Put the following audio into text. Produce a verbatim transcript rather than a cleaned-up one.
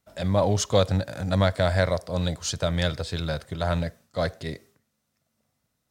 en mä usko, että nämäkään herrat on niinku sitä mieltä silleen, että kyllähän ne kaikki